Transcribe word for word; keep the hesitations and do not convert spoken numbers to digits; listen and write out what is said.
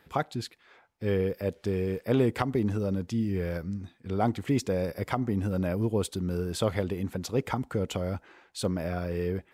praktisk, øh, at øh, alle kampenhederne, de, øh, eller langt de fleste af, af kampenhederne er udrustet med såkaldte infanterikampkøretøjer, som er øh,